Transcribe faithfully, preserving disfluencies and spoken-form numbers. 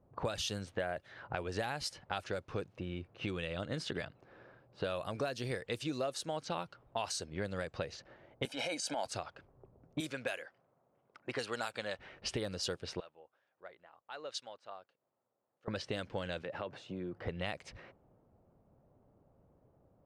questions that I was asked after I put the Q and A on Instagram. So I'm glad you're here. If you love small talk, awesome, you're in the right place. If you hate small talk, even better, because we're not going to stay on the surface level right now. I love small talk from a standpoint of it helps you connect